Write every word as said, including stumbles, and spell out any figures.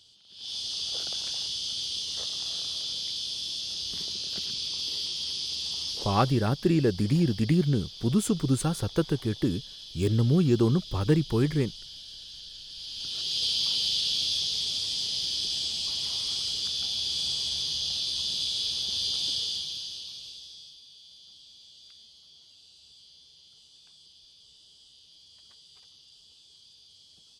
பாதி ராத்திரியில திடீர் திடீர்னு புதுசு புதுசா சத்தத்த கேட்டு என்னமோ ஏதோன்னு பதறி போயிடுறேன்.